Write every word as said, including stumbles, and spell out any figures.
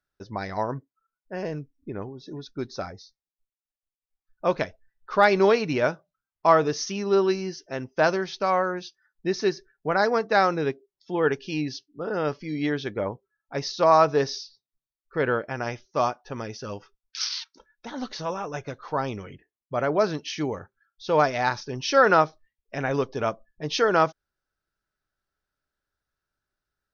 as my arm, and you know it was, it was good size. Okay, Crinoidea are the sea lilies and feather stars. This is when I went down to the Florida Keys uh, a few years ago. I saw this critter and I thought to myself, that looks a lot like a crinoid, but I wasn't sure. So I asked, and sure enough, and I looked it up, and sure enough,